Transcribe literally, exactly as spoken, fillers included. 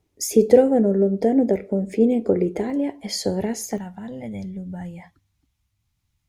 Si trova non lontano dal confine con l'Italia e sovrasta la valle dell'Ubaye.